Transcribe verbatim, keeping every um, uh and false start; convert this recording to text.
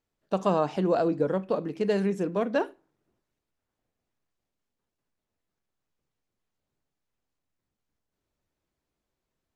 طاقة حلوة قوي، جربته قبل كده ريز البار ده؟